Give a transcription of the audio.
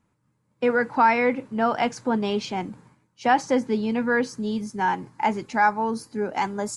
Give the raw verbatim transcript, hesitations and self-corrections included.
It required no explanation, just as the universe needs none, as it travels through endless